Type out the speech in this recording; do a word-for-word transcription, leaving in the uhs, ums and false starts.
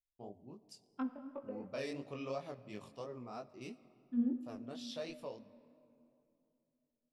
موجود، أعتقد. وباين كل واحد بيختار الميعاد ايه. مم. فالناس شايفة